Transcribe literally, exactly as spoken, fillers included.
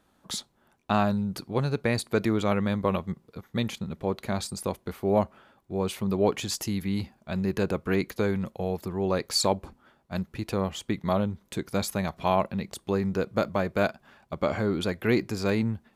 And one of the best videos I remember, and I've, I've mentioned it in the podcast and stuff before, was from the Watches T V, and they did a breakdown of the Rolex Sub, and Peter Speakmarin took this thing apart and explained it bit by bit about how it was a great design,